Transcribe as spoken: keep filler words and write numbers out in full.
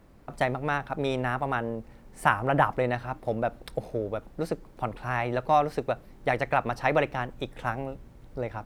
ประทับใจมากๆครับมีน้ำประมาณสามระดับเลยนะครับผมแบบโอ้โหแบบรู้สึกผ่อนคลายแล้วก็รู้สึกแบบอยากจะกลับมาใช้บริการอีกครั้งเลยครับ